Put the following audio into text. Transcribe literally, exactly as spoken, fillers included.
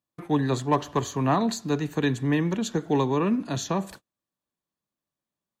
Recull els blogs personals de diferents membres que col·laboren a Softcatalà.